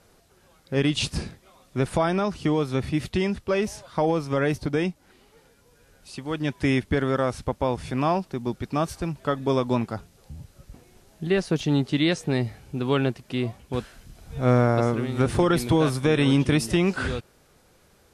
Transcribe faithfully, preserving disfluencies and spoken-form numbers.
reached the final. He was the fifteenth place. How was the race today? Сегодня ты в первый раз попал в финал, ты был пятнадцатым. Как была гонка? Лес очень интересный, довольно-таки вот. Uh, the forest was very interesting.